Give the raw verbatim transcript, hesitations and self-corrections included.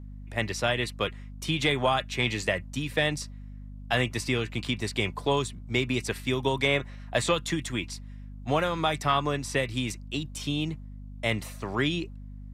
appendicitis, but T J Watt changes that defense. I think the Steelers can keep this game close. Maybe it's a field goal game. I saw two tweets. One of them, Mike Tomlin, said he's eighteen and three